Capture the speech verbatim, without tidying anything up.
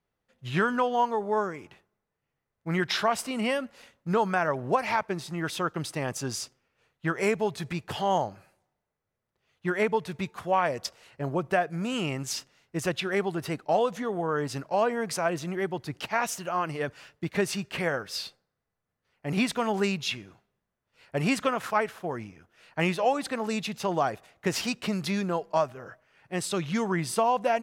You're no longer worried. When you're trusting him, no matter what happens in your circumstances, you're able to be calm. You're able to be quiet. And what that means is that you're able to take all of your worries and all your anxieties and you're able to cast it on him because he cares. And he's going to lead you. And he's going to fight for you. And he's always going to lead you to life because he can do no other. And so you resolve that